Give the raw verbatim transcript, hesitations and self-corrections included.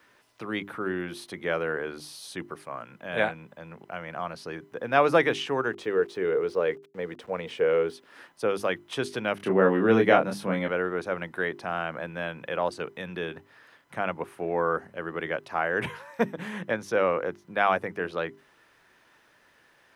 three crews together is super fun. And, yeah. and I mean, honestly, and that was like a shorter tour too. It was like maybe twenty shows. So it was like just enough to where we really got in the swing of it. Everybody was having a great time. And then it also ended kind of before everybody got tired. And so it's now I think there's like